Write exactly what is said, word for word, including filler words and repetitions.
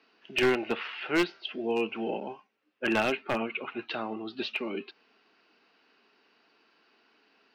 During the First World War, a large part of the town was destroyed.